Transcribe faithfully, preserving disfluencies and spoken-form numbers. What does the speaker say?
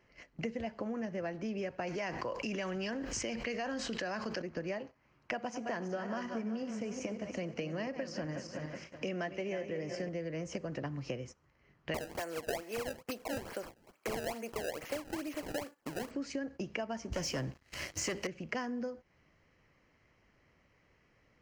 Desde las comunas de Valdivia, Payaco y La Unión se desplegaron su trabajo territorial capacitando a más de mil seiscientas treinta y nueve personas en materia de prevención de violencia contra las mujeres, realizando talleres y cursos en el ámbito de sensibilización, difusión y capacitación, certificando